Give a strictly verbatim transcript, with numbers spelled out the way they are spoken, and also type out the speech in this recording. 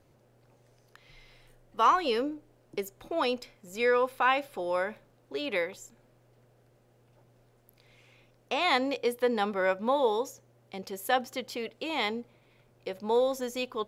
Volume is zero point zero five four liters. N is the number of moles, and to substitute in, if moles is equal